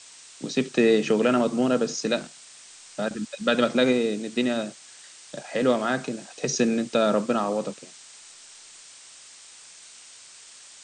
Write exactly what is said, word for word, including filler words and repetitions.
وسبت شغلانه مضمونه، بس لا، بعد بعد ما تلاقي ان الدنيا حلوه معاك، هتحس ان انت ربنا عوضك يعني.